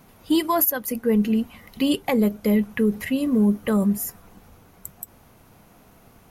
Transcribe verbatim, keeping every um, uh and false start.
He was subsequently re-elected to three more terms.